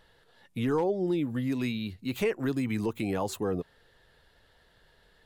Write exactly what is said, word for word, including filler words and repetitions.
you're only really, you can't really be looking elsewhere in the